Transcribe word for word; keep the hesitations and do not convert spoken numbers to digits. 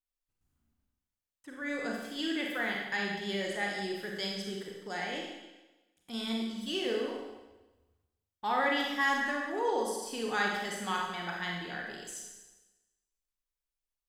threw a few different ideas at you for things we could play, and you already had the rules to I Kiss Mothman Behind B R Bs.